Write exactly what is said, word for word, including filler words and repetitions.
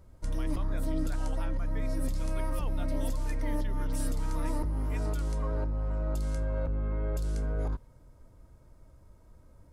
My thumbnails used to all have my face in it, so I was like, oh, that's what all the big YouTubers do. It's like, it's not